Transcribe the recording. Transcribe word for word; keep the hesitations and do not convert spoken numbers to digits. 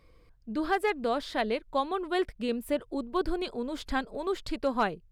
দুহাজার দশ সালের কমনওয়েলথ গেমসের উদ্বোধনী অনুষ্ঠান অনুষ্ঠিত হয়।